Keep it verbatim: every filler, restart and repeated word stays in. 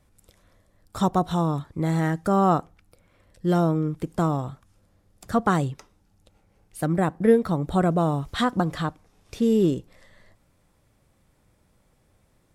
คปภ.นะคะก็ลองติดต่อเข้าไปสำหรับเรื่องของพรบภาคบังคับที่